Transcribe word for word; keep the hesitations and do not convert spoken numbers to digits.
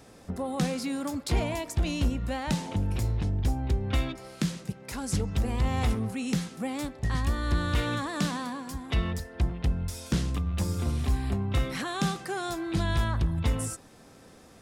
Boys, you don't text me back because your battery ran out. How come I